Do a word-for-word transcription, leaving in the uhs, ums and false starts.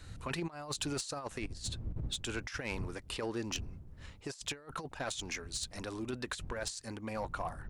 Twenty miles to the southeast stood a train with a killed engine, hysterical passengers, and a looted express and mail car.